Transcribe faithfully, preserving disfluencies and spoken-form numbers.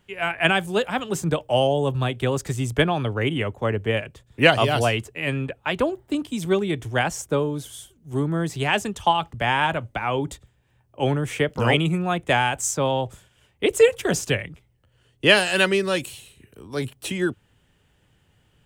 Yeah, and I've li- I haven't listened to all of Mike Gillis because he's been on the radio quite a bit yeah, of yes. late, and I don't think he's really addressed those rumors. He hasn't talked bad about ownership or nope. anything like that, so it's interesting. Yeah, and I mean, like, like to your